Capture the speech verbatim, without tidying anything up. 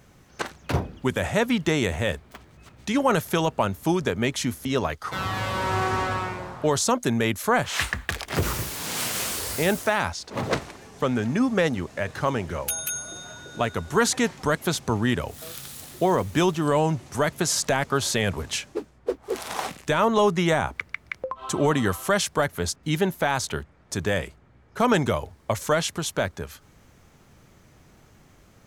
With a heavy day ahead, do you want to fill up on food that makes you feel like crap? Or something made fresh and fast from the new menu at Come and Go? Like a brisket breakfast burrito or a build-your-own breakfast stacker sandwich. Download the app to order your fresh breakfast even faster today. Come and Go, a fresh perspective.